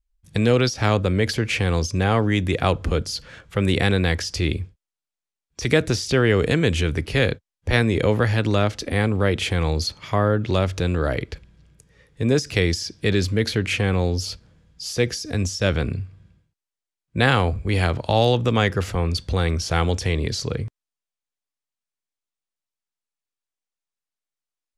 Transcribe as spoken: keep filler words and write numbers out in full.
And notice how the mixer channels now read the outputs from the N N X T. To get the stereo image of the kit, pan the overhead left and right channels hard left and right. In this case, it is mixer channels six and seven. Now we have all of the microphones playing simultaneously.